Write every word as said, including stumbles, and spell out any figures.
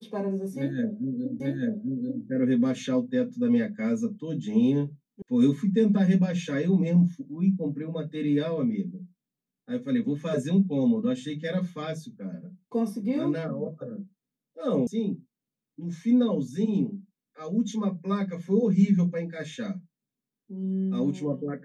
paradas É, assim? é, Sim. é, eu quero rebaixar o teto da minha casa todinha. Pô, eu fui tentar rebaixar, eu mesmo fui, comprei o material, amiga. Aí eu falei, vou fazer um cômodo. Achei que era fácil, cara. Mas Conseguiu? na hora. Não, sim, no finalzinho, a última placa foi horrível para encaixar. A última Hum. placa